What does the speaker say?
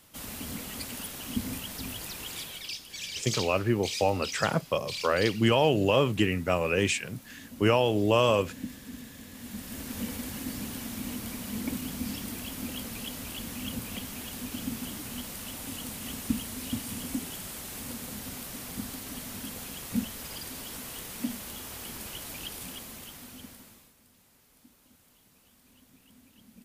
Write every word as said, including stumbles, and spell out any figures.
I think a lot of people fall in the trap of, right? We all love getting validation. We all love